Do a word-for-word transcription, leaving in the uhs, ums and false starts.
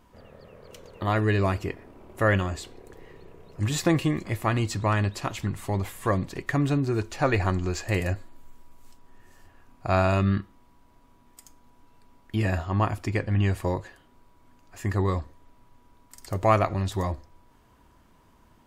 And I really like it. Very nice. I'm just thinking if I need to buy an attachment for the front. It comes under the telehandlers here. Um, yeah, I might have to get the manure fork. I think I will. So I'll buy that one as well.